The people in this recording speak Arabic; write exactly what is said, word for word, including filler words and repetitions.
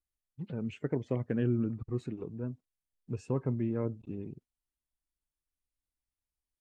آه، مش فاكر بصراحة كان ايه الدروس اللي قدام، بس هو كان بيقعد ي-